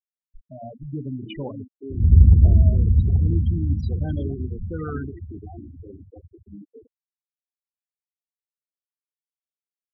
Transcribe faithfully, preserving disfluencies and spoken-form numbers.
uh, given the choice. Uh, Lucian's kind of the third.